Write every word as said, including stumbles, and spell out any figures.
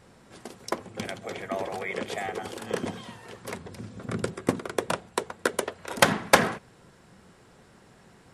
I'm gonna push it all the way to China.